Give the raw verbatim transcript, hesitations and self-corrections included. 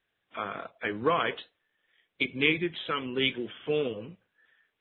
uh, a right, it needed some legal form